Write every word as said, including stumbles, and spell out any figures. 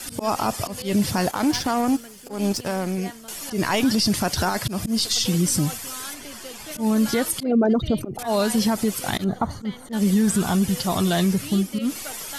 vorab auf jeden Fall anschauen und ähm, den eigentlichen Vertrag noch nicht schließen. Und jetzt gehen wir mal noch davon aus, ich habe jetzt einen absolut seriösen Anbieter online gefunden.